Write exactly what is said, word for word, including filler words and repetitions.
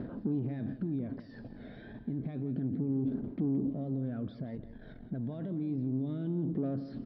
we have two x. In fact, we can pull two all the way outside. The bottom is one plus